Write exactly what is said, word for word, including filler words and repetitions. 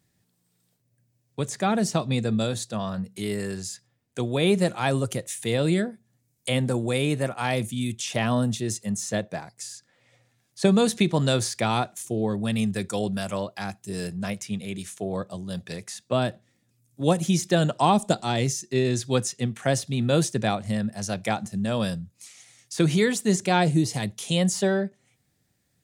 What Scott has helped me the most on is the way that I look at failure and the way that I view challenges and setbacks. So most people know Scott for winning the gold medal at the nineteen eighty-four Olympics, but what he's done off the ice is what's impressed me most about him as I've gotten to know him. So here's this guy who's had cancer.